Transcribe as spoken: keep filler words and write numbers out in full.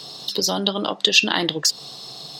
besonderen optischen Eindrucks.